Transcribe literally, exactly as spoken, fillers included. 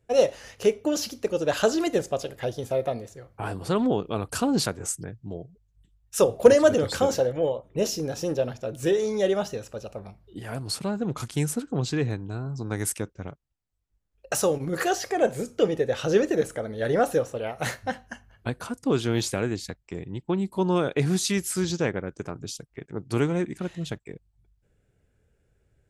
で、結婚式ってことで初めてのスパチャが解禁されたんですよ。あ、でもそれはもうあの感謝ですね、もう。そう、これまでの感謝でもう熱心な信者の人は全員やりましたよ、スパチャ多分。いや、でもそれはでも課金するかもしれへんな、そんだけ好きやったら。そう、昔からずっと見てて初めてですからね、やりますよ、そりゃ。あれ、加藤純一ってあれでしたっけ？ニコニコの エフシーツー 時代からやってたんでしたっけ？どれぐらい行かれてましたっけ？